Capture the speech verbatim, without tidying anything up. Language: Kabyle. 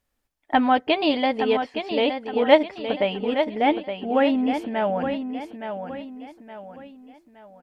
Am wakken yella deg yat tutlayt, ula deg teqbaylit llan wayen ismawen.